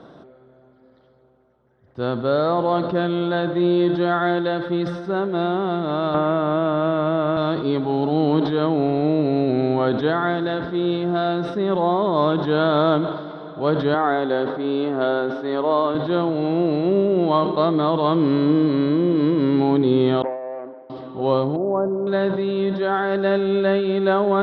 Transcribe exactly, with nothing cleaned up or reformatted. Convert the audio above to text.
تبارك الذي جعل في السماء بروجا وجعل فيها سراجا وجعل فيها سراجا وقمرا منيرا وهو الذي جعل الليل